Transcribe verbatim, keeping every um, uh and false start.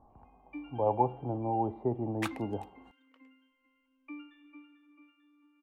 Барбоскины новые серии на ютубе.